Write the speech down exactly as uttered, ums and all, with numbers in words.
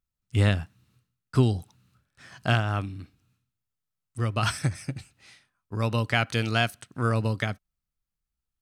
Yeah. Cool. Um, robot. Robo Captain left. Robo Captain.